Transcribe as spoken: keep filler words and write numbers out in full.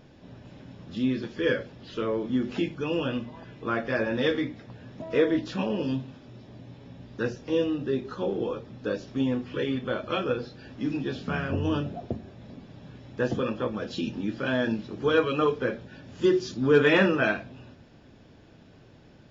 G is the fifth. So you keep going like that, and every every tone that's in the chord that's being played by others, you can just find one. That's what I'm talking about cheating. You find whatever note that fits within that,